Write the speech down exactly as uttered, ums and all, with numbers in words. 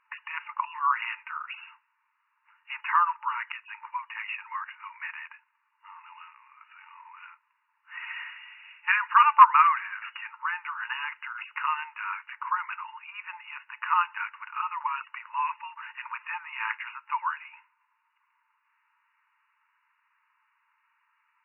Difficult or hinders. Internal brackets and quotation marks omitted. An improper motive can render an actor's conduct criminal even if the conduct would otherwise be lawful and within the actor's authority.